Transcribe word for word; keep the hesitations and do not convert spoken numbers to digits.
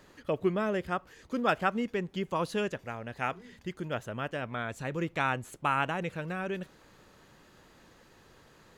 ขอบคุณมากเลยครับคุณหวัดครับนี่เป็นกิฟต์วอลเชอร์จากเรานะครับที่คุณหวัดสามารถจะมาใช้บริการสปาได้ในครั้งหน้าด้วยนะ